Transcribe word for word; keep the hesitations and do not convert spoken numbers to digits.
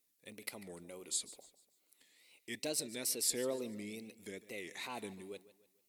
and become more noticeable. It doesn't necessarily mean that they had a new